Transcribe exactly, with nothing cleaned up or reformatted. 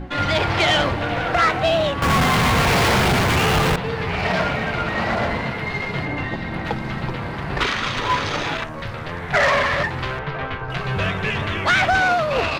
Let's go! Rocky! Wahoo!